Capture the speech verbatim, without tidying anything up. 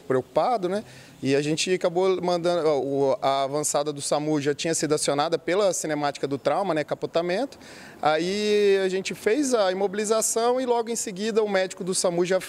preocupado, né? E a gente acabou mandando, a avançada do SAMU já tinha sido acionada pela cinemática do trauma, né, capotamento. Aí a gente fez a imobilização e logo em seguida o médico do SAMU já